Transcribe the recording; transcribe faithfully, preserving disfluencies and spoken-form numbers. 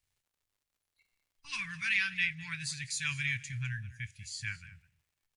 Hello everybody, I'm Nate Moore. This is Excel video two hundred fifty-seven.